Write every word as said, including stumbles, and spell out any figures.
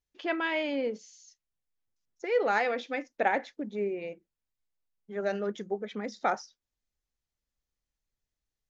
que é mais, sei lá, eu acho mais prático de jogar no notebook, acho mais fácil.